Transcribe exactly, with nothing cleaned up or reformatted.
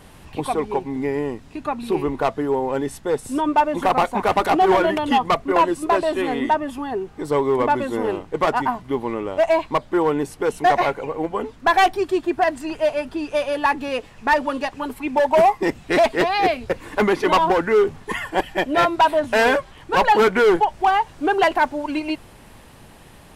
On seul comme gain. Sauver me caper en espèce. Non, m'pas besoin ça. M'pas pas caper en liquide, m'a payer en espèce. M'pas besoin. Qu'est-ce que pas besoin? Et pas devant là. M'a payer en espèce, m'pas pas comprendre. Bagay qui qui qui peut dire et qui et laguer buy one get one free bogo. Hey. Mais c'est ma pour deux. Non, m'pas besoin. Même là, ouais, même là il t'a pour